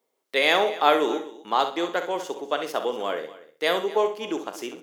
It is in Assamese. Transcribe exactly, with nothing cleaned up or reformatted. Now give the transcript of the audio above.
তেওঁ আৰু মাক দেউতাকৰ চকু পানী চাব নোৱাৰে। তেওঁলোকৰ কি দোষ আছিল?